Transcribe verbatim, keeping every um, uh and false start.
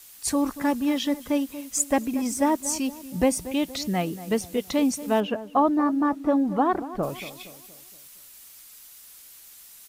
Córka bierze tej stabilizacji bezpiecznej, bezpieczeństwa, że ona ma tę wartość.